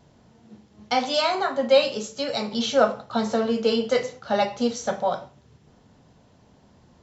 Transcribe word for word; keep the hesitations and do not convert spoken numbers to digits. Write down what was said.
At the end of the day, it's still an issue of consolidated collective support.